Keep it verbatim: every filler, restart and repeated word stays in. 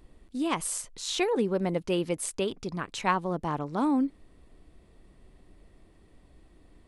Yes, surely women of David's state did not travel about alone.